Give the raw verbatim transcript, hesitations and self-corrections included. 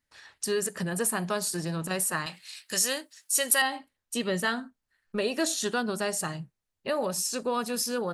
就是可能这三段时间都在塞，可是现在基本上每一个时段都在塞。因为我试过，就是我